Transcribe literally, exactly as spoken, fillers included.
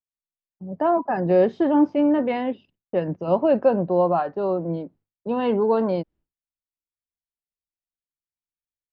嗯但我感觉市中心那边选择会更多吧，就你，因为如果你